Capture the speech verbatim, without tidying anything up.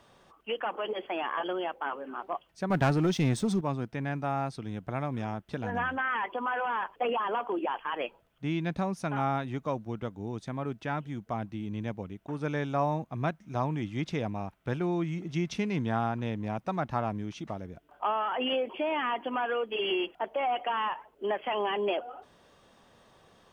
ရွေးကောက်ပွဲနဲ့ဆိုင်ရာအားလုံးရပါဝင်မှာပေါ့ဆရာမဒါဆိုလို့ရှိရင်စုစုပေါင်းဆိုတင်နန်းသားဆိုလို့ရဘယ်လောက်များဖြစ်လာလဲတင်နန်းသားကျမတို့ကတရာလောက်ကိုရထားတယ်ဒီ၂၀၁၅ရွေးကောက်ပွဲအတွက်ကိုဆရာမတို့ကြားပြူပါတီအနေနဲ့ပေါ့လေကိုယ်စားလှယ်လောင်းအမတ်လောင်းတွေရွေးချယ်ရမှာဘယ်လိုအရေးချင်းတွေများနဲ့များသတ်မှတ်ထားတာမျိုးရှိပါလဲဗျအော်အရေးချင်းကကျမတို့ဒီအသက်အက၂၅နှစ်